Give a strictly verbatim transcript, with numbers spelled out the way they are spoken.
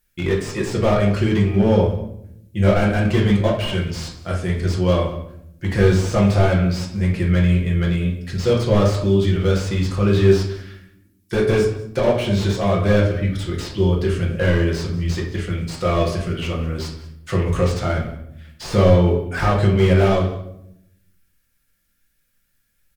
It's it's about including more, you know, and, and giving options, I think, as well. Because sometimes I think in many in many conservatoire schools, universities, colleges, that there's the options just aren't there for people to explore different areas of music, different styles, different genres from across time. So how can we allow